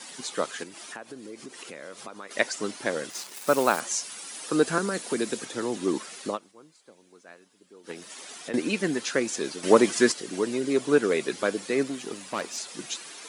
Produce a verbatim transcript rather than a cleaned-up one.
Instruction had been made with care by my excellent parents, but alas, from the time I quitted the paternal roof, not one stone was added to the building, and even the traces of what existed were nearly obliterated by the deluge of vice which